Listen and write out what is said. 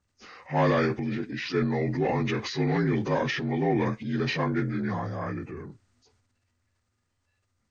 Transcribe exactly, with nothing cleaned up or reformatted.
Hala yapılacak işlerin olduğu ancak son on yılda aşamalı olarak iyileşen bir dünya hayal ediyorum.